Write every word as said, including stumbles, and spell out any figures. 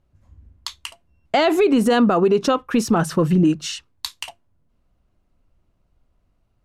Every December we dey chop Christmas for village.